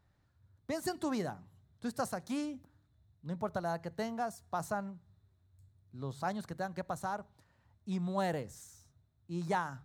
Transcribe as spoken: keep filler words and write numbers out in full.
Piensa en tu vida. Tú estás aquí, no importa la edad que tengas, pasan los años que tengan que pasar y mueres. Y ya,